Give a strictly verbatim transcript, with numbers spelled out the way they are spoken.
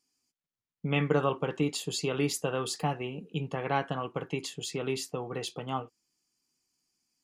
Membre del Partit Socialista d'Euskadi integrat en el Partit Socialista Obrer Espanyol.